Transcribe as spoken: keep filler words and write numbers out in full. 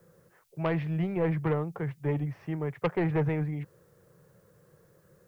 com umas linhas brancas dele em cima, tipo aqueles desenhozinhos